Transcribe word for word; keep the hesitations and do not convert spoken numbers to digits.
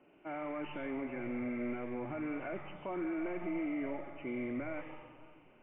وسيجنبها الأتقى الذي يؤتي ماله